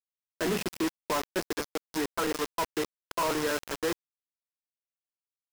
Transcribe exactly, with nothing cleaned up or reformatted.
initiative by President of the Italian Republic, Mario Draghi,